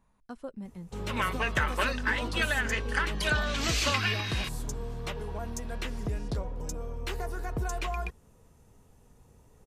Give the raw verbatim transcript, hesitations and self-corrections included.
A footman enters.